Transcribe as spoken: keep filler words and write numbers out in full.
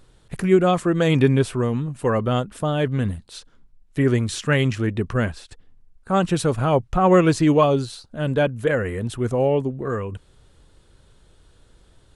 Klyudov remained in this room for about five minutes, feeling strangely depressed, conscious of how powerless he was and at variance with all the world.